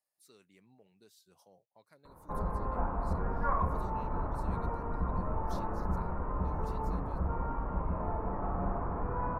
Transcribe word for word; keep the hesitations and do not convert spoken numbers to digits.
者联盟的时候，哦，看那个复仇者联盟的时候，那复仇者联盟不是有一个那个无限之战，那无限之战就是